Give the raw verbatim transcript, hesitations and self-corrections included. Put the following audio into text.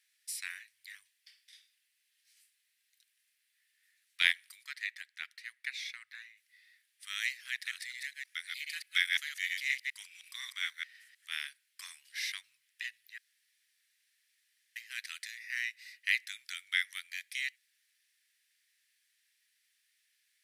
xa nhau. Bạn cũng có thể thực tập theo cách sau đây. Với hơi thở thì bạn ý thức bạn với người kia cùng có bạn và còn sống bên nhau. Hơi thở thứ hai, hãy tưởng tượng bạn và người kia